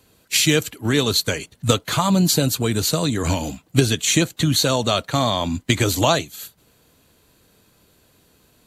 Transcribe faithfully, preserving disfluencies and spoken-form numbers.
Shift Real Estate, the common sense way to sell your home. Visit shift to sell dot com because life